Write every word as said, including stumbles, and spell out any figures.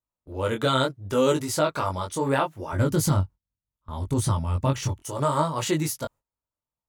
वर्गांत दर दिसा कामाचो व्याप वाडत आसा, हांव तो सांबाळपाक शकचोना अशें दिसता.